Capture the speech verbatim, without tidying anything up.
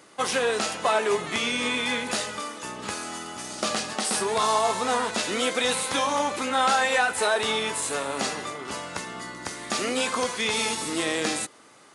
Может полюбить, словно неприступная царица, не купить нельзя.